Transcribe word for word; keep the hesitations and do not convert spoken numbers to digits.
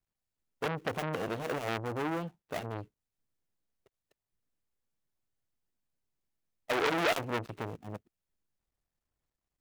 إمتى تم إلغاء العبودية في أمريكا؟ أو إيه اللي قبل كده؟